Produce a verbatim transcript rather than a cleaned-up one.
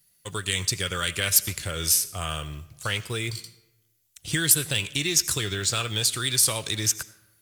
We're getting together, I guess, because, um, frankly, here's the thing. It is clear. There's not a mystery to solve. It is